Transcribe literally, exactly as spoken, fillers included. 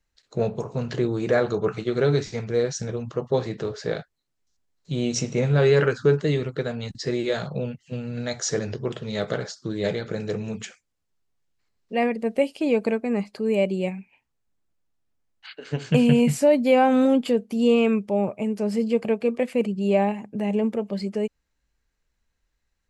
como por contribuir algo, porque yo creo que siempre debes tener un propósito, o sea, y si tienes la vida resuelta, yo creo que también sería un- una excelente oportunidad para estudiar y aprender mucho. La verdad es que yo creo que no estudiaría. Eso lleva mucho tiempo, entonces yo creo que preferiría darle un propósito